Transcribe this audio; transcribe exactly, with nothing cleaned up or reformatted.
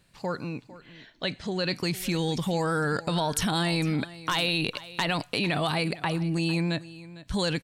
important, like politically fueled horror of all time. I I don't, you know, I, I lean politically